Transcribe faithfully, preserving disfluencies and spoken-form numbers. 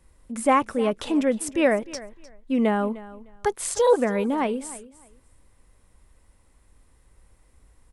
Exactly a kindred spirit, you know, but still very nice.